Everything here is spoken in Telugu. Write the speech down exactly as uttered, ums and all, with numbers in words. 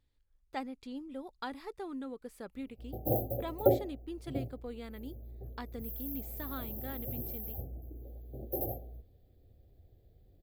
తన టీంలో అర్హత ఉన్న ఒక సభ్యుడికి ప్రమోషన్ ఇప్పించలేకపోయానని అతనికి నిస్సహాయంగా అనిపించింది.